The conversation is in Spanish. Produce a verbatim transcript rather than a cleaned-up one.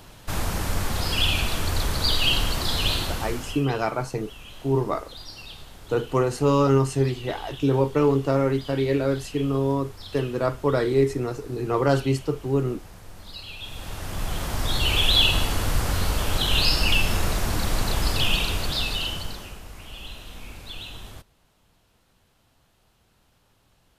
Ahí sí me agarras en curva. Entonces por eso, no sé, dije, ay, le voy a preguntar ahorita a Ariel a ver si no tendrá por ahí, si no, si no habrás visto tú en...